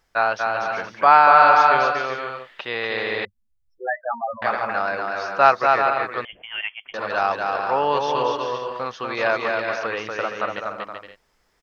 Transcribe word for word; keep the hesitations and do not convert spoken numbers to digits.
nuestro espacio, que la cámara no debe gustar, porque el contenido era borroso, con su vida con la historia de Instagram también.